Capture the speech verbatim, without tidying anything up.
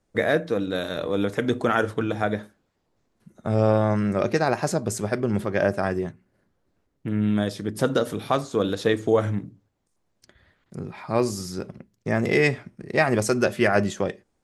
مفاجآت ولا ولا بتحب تكون عارف كل حاجة؟ أم، اكيد على حسب، بس بحب المفاجآت عادي يعني. مم، ماشي. بتصدق في الحظ ولا شايفه وهم؟ الحظ يعني ايه؟ يعني بصدق فيه عادي شوية.